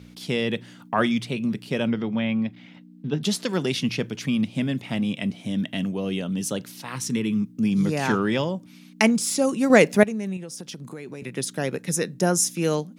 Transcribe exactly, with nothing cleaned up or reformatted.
kid? Are you taking the kid under the wing? The, just the relationship between him and Penny and him and William is like fascinatingly mercurial. Yeah. And so you're right. Threading the needle is such a great way to describe it because it does feel